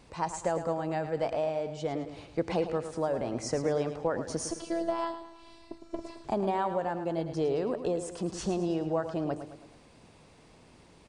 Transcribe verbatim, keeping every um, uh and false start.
pastel going over the edge and your paper floating. So really important to secure that. And now what I'm going to do is continue working with